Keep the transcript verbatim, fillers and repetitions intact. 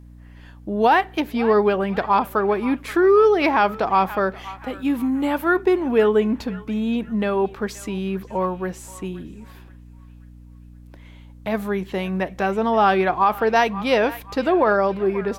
What if you were willing to offer what you truly have to offer that you've never been willing to be, know, perceive, or receive? Everything that doesn't allow you to offer that gift to the world, will you just